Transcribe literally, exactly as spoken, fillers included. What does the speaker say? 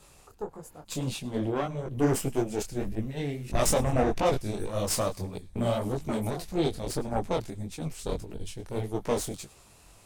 Cât costa? cinci milioane, două sute optzeci și trei de mii. Asta numai o parte a satului. Noi am avut mai multe proiecte, asta numai o parte din centrul satului, și care ocupa